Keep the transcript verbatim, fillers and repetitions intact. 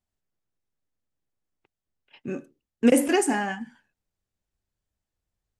M- Me estresa.